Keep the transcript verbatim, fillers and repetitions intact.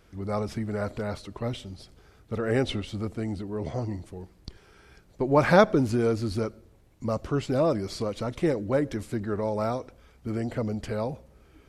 without us even having to ask the questions that are answers to the things that we're longing for. But what happens is, is that my personality is such, I can't wait to figure it all out to then come and tell.